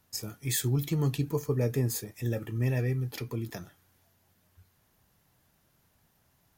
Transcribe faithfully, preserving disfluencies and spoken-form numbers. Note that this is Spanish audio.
Y su último equipo fue Platense, en la Primera B Metropolitana.